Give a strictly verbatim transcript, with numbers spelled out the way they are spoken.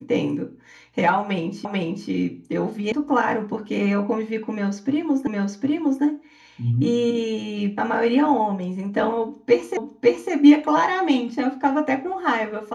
Entendo. Realmente, realmente, eu vi isso claro, porque eu convivi com meus primos, meus primos, né? Uhum. E a maioria homens, então eu perce- percebia claramente, eu ficava até com raiva.